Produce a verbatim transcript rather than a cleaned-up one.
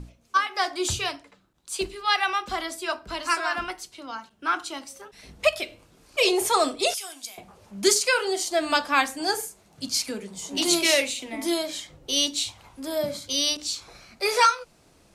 Arda düşün. Tipi var ama parası yok. Parası tamam. var ama tipi var. Ne yapacaksın? Peki bir insanın ilk önce dış görünüşüne mi bakarsınız? İç görünüşüne. İç görünüşüne. Dış. İç. Dış. İç. İnsan